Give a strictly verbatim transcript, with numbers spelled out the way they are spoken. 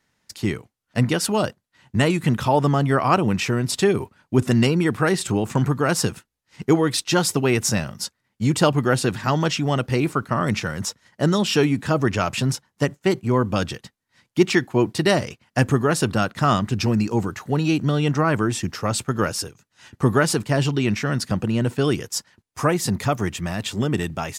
Q. And guess what? Now you can call them on your auto insurance too with the Name Your Price tool from Progressive. It works just the way it sounds. You tell Progressive how much you want to pay for car insurance, and they'll show you coverage options that fit your budget. Get your quote today at Progressive dot com to join the over twenty-eight million drivers who trust Progressive. Progressive Casualty Insurance Company and Affiliates. Price and coverage match limited by